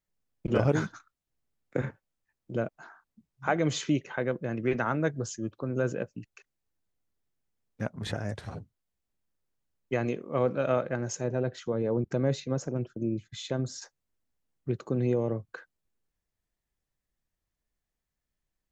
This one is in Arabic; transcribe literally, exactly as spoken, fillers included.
لا. جوهري. لا. حاجة مش فيك، حاجة يعني بعيدة عنك بس بتكون لازقة فيك. لا مش عارف. يعني أو آه، يعني أسهلها لك شوية، وأنت ماشي مثلا في ال- في الشمس بتكون هي وراك.